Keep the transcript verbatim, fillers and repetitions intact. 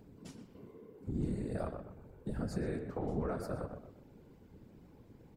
ये यहाँ से थोड़ा सा